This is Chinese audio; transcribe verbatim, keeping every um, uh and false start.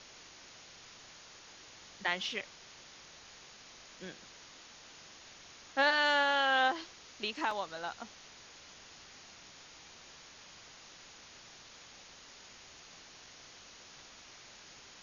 男士，嗯，呃，离开我们了。